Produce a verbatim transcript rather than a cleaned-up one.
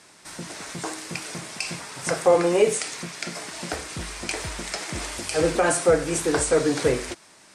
So four minutes. I will transfer this to the serving plate.